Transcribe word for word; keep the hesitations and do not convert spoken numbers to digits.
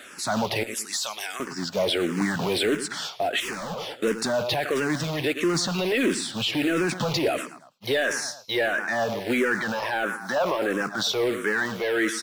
simultaneously somehow, because these guys are weird wizards, uh, show that uh, tackles everything ridiculous in the news, which we know there's plenty of. Yes, yeah, and we are going to have them on an episode very, very